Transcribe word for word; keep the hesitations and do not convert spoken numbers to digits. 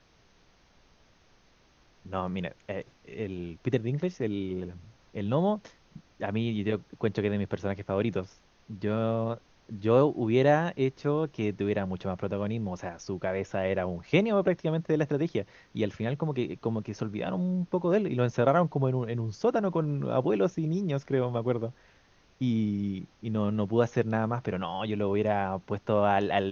No, mira, eh, el Peter Dinklage, el, el gnomo, a mí yo cuento que es de mis personajes favoritos. Yo, yo hubiera hecho que tuviera mucho más protagonismo, o sea, su cabeza era un genio prácticamente de la estrategia, y al final como que, como que se olvidaron un poco de él y lo encerraron como en un, en un sótano con abuelos y niños, creo, me acuerdo. Y, y no, no pude hacer nada más, pero no, yo lo hubiera puesto al, al